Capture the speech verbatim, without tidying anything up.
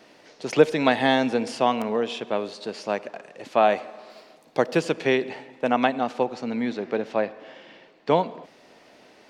just lifting my hands in song and worship, I was just like, if I participate, then I might not focus on the music. But if I don't